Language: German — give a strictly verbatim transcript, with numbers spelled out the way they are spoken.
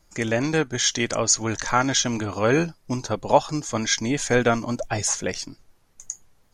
Gelände besteht aus vulkanischem Geröll, unterbrochen von Schneefeldern und Eisflächen.